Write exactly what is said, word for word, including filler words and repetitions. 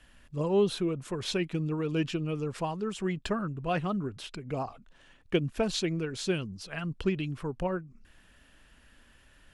Those who had forsaken the religion of their fathers returned by hundreds to God, confessing their sins and pleading for pardon.